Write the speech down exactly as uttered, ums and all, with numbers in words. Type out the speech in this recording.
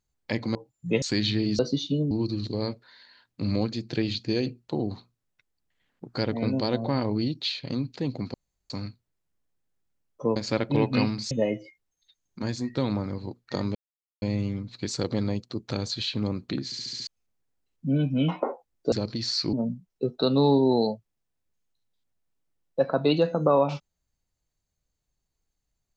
Aí começa Bem, C G I tô assistindo. tudo lá, um monte de três D, aí, pô, o cara É compara com normal. a Witch, aí não tem comparação. Pô, Começaram a colocar uhum, uns. verdade. Mas então, mano, eu vou também. Fiquei sabendo aí que tu tá assistindo One Piece. Uhum. Tô, Absurdo. mano, eu tô no. Eu acabei de acabar o arco.